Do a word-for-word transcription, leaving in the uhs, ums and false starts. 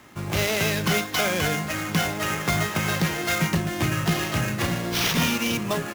every turn.